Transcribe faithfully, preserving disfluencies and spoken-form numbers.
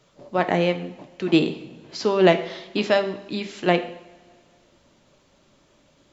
what I am today. So like if I if like